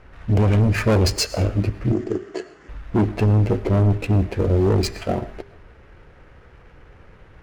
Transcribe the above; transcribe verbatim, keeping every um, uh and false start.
Moraine forests are depleted, which tend to turn into a waste ground.